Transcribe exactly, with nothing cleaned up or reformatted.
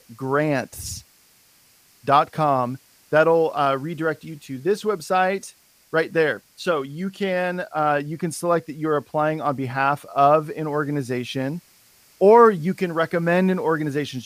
grants dot com. That'll uh, redirect you to this website right there. So you can uh, you can select that you're applying on behalf of an organization, or you can recommend an organization's